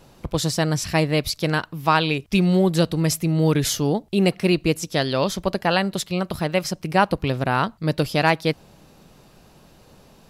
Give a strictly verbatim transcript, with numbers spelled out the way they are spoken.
όπως εσένα να σε χαϊδέψει και να βάλει τη μούτζα του μες στη μούρη σου. Είναι creepy έτσι κι αλλιώς. Οπότε καλά είναι το σκυλί να το χαϊδεύεις από την κάτω πλευρά, με το χεράκι.